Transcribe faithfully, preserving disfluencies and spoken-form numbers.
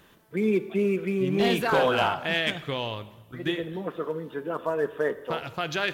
Vitivinicolo. Esatto. Ecco. Vedi che il mostro comincia già a fare effetto. Fa, fa già